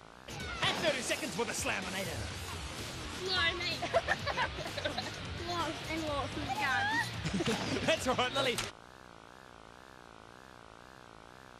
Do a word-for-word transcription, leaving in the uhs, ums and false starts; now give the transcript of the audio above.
And thirty seconds with a Slaminator. No, mate. Lots and lots of guns. That's alright, Lily.